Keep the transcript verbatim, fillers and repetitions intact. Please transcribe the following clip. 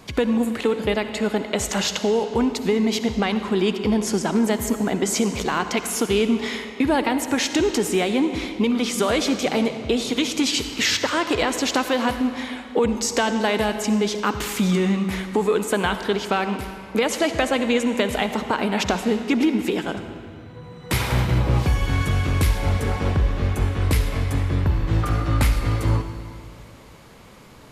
Ich bin Moviepilot-Redakteurin Esther Stroh und will mich mit meinen KollegInnen zusammensetzen, um ein bisschen Klartext zu reden über ganz bestimmte Serien, nämlich solche, die eine echt richtig starke erste Staffel hatten und dann leider ziemlich abfielen, wo wir uns dann nachträglich fragen, wäre es vielleicht besser gewesen, wenn es einfach bei einer Staffel geblieben wäre.